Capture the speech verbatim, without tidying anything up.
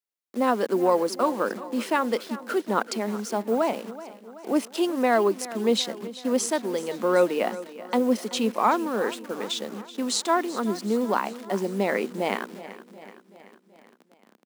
Now that the war was over, he found that he could not tear himself away. With King Merowig's permission, he was settling in Barodia, and with the Chief Armorer's permission, he was starting on his new life as a married man.